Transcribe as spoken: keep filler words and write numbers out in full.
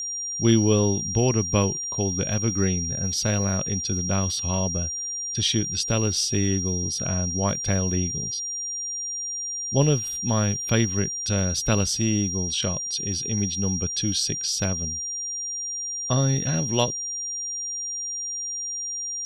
We will board a boat called the Evergreen and sail out into the Dowse Harbour to shoot the Steller's sea eagles and white-tailed eagles. One of my favourite uh, Steller sea eagle shots is image number two six seven. I have lots